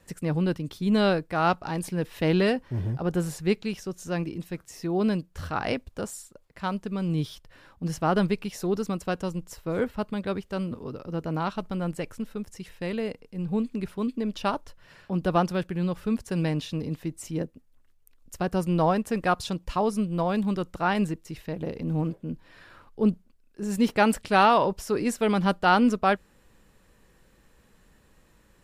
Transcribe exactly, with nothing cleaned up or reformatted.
zwanzigsten Jahrhundert in China gab, einzelne Fälle, mhm. aber dass es wirklich sozusagen die Infektionen treibt, das kannte man nicht. Und es war dann wirklich so, dass man zweitausendzwölf hat man, glaube ich, dann, oder, oder danach hat man dann sechsundfünfzig Fälle in Hunden gefunden im Tschad und da waren zum Beispiel nur noch fünfzehn Menschen infiziert. zweitausendneunzehn gab es schon eintausendneunhundertdreiundsiebzig Fälle in Hunden. Und es ist nicht ganz klar, ob es so ist, weil man hat dann, sobald